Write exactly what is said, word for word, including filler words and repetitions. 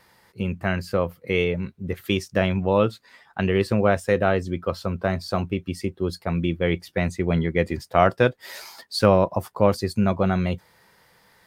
in terms of um, the fees that involves. And the reason why I say that is because sometimes some P P C tools can be very expensive when you're getting started. So of course, it's not going to make